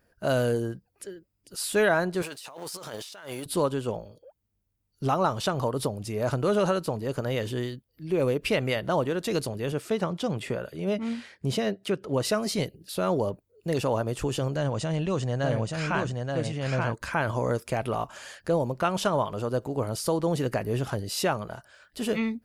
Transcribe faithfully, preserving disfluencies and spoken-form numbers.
呃，这虽然就是乔布斯很善于做这种朗朗上口的总结，很多时候他的总结可能也是略为片面，但我觉得这个总结是非常正确的。因为你现在就我相信，虽然我那个时候我还没出生，但是我相信六十年代，我相信六十年代、六七十年代的时候看 Whole Earth Catalog， 跟我们刚上网的时候在 Google 上搜东西的感觉是很像的。就是